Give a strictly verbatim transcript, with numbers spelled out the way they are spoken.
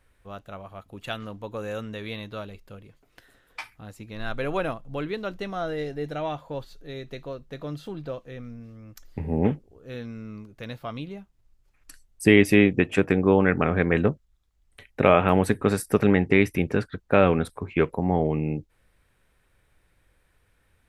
va a trabajar escuchando un poco de dónde viene toda la historia. Así que nada, pero bueno, volviendo al tema de, de trabajos, eh, te, te consulto, eh, uh-huh. en, ¿tenés familia? Sí, sí, de hecho tengo un hermano gemelo. Trabajamos en cosas totalmente distintas, creo que cada uno escogió como un,